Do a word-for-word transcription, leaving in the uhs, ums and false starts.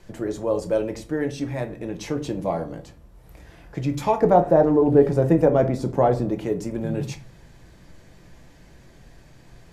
As well as about an experience you had in a church environment. Could you talk about that a little bit? Because I think that might be surprising to kids, even in a ch